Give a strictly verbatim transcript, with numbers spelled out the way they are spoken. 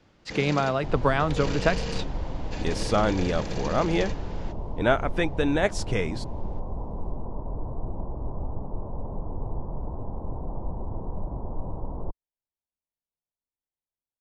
This game, I like the Browns over the Texans. You signed me up for it. I'm here. And I, I think the next case...